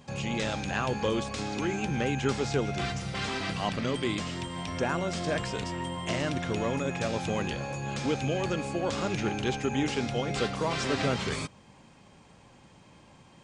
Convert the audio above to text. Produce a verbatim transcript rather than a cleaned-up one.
G M now boasts three major facilities: Pompano Beach, Dallas, Texas, and Corona, California, with more than four hundred distribution points across the country.